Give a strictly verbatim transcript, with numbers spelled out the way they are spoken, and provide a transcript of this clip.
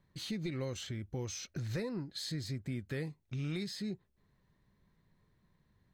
έχει δηλώσει πως δεν συζητείται λύση